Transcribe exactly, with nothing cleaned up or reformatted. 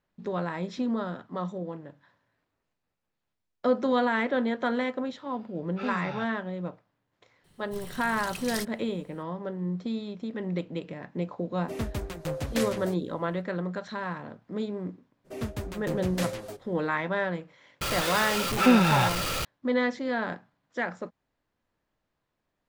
ตัวร้ายชื่อมามาโฮนอ่ะเออตัวร้ายตัวเนี้ยตอนแรกก็ไม่ชอบโหมันร้ายมากเลยแบบมันฆ่าเพื่อนพระเอกอะเนาะมันที่ที่มันเด็กๆอะในคุกอะที่มันมันหนีออกมาด้วยกันแล้วมันก็ฆ่าไม่มันมันแบบโหดร้ายมากเลยแต่ว่าจริงๆแล้วพอไม่น่าเชื่อจาก